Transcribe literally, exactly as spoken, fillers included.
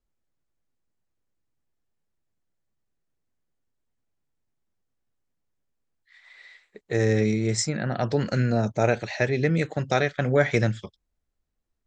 آه، ياسين، أنا أظن أن طريق الحرير لم يكن طريقا واحدا فقط.